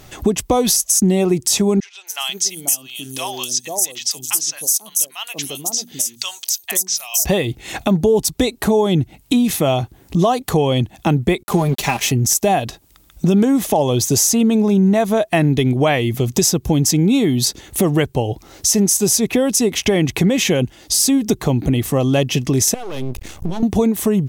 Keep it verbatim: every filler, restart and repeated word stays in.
which boasts nearly two hundred ninety million dollars in digital assets under management, dumped X R P and bought Bitcoin, Ether, Litecoin, and Bitcoin Cash instead. The move follows the seemingly never-ending wave of disappointing news for Ripple, since the Security Exchange Commission sued the company for allegedly selling one point three